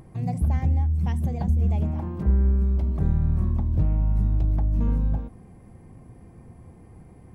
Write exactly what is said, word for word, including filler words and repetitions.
Understand, festa della solidarietà.